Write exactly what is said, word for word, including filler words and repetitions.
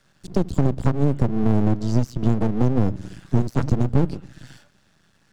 Peut-être le premier, comme le disait si bien Goldman, à une certaine époque.